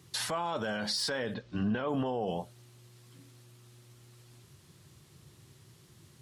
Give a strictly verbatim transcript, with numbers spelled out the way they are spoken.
His father said no more.